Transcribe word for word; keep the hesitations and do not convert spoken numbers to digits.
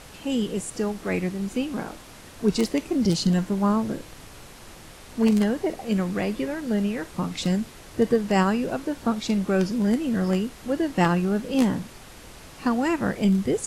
P is still greater than zero, which is the condition of the while loop. We know that in a regular linear function that the value of the function grows linearly with a value of n. However, in this